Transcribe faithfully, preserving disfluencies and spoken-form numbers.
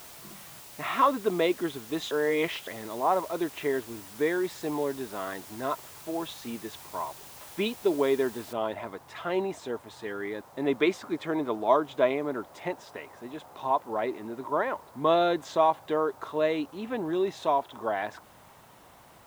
Now, how did the makers of this chair and a lot of other chairs with very similar designs not foresee this problem? Feet, the way they're designed, have a tiny surface area, and they basically turn into large diameter tent stakes. They just pop right into the ground. Mud, soft dirt, clay, even really soft grass